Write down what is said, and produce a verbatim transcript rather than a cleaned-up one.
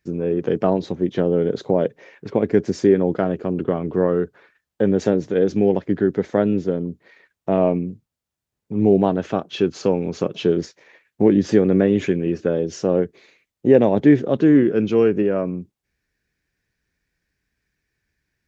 and they they bounce off each other, and it's quite it's quite good to see an organic underground grow, in the sense that it's more like a group of friends and um, more manufactured songs, such as what you see on the mainstream these days. So yeah, no, I do I do enjoy the um